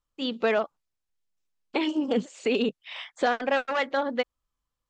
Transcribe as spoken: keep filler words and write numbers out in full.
Sí, pero sí, son revueltos